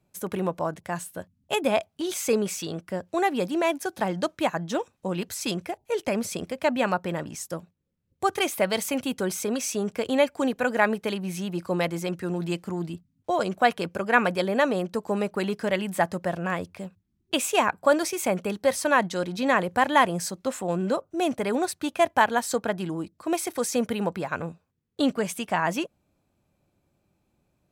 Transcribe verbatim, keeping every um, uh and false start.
questo primo podcast, ed è il semi-sync, una via di mezzo tra il doppiaggio o lip sync e il time sync che abbiamo appena visto. Potreste aver sentito il semi-sync in alcuni programmi televisivi come ad esempio Nudi e Crudi o in qualche programma di allenamento come quelli che ho realizzato per Nike. E si ha quando si sente il personaggio originale parlare in sottofondo mentre uno speaker parla sopra di lui, come se fosse in primo piano. In questi casi